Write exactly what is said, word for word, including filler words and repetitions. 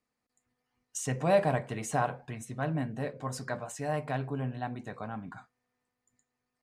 Se puede caracterizar, principalmente, por su capacidad de cálculo en el ámbito económico.